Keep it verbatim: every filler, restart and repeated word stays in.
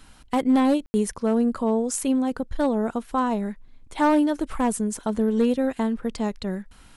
At night, these glowing coals seem like a pillar of fire, telling of the presence of their leader and protector.